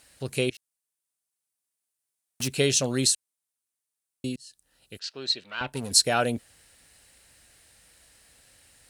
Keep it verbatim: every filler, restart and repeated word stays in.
application, educational resources, exclusive mapping and scouting,